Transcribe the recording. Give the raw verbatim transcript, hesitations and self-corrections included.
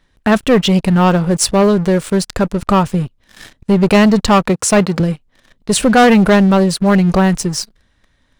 After Jake and Otto had swallowed their first cup of coffee, they began to talk excitedly, disregarding grandmother's warning glances.